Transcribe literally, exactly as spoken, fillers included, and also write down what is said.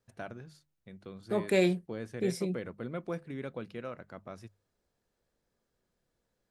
tardes, Ok, entonces puede ser sí, eso, sí. pero, pero él me puede escribir a cualquier hora, capaz si